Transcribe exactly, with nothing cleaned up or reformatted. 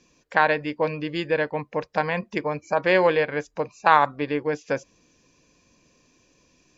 cercare di condividere comportamenti consapevoli e responsabili, questo è